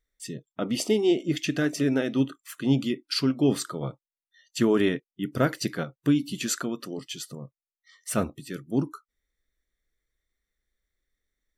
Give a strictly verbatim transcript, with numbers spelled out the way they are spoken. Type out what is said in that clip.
Объяснение их читатели найдут в книге Шульговского «Теория и практика поэтического творчества». Санкт-Петербург.